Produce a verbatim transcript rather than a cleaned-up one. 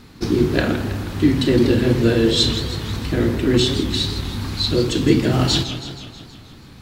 You do tend to have those characteristics, so it's a big ask.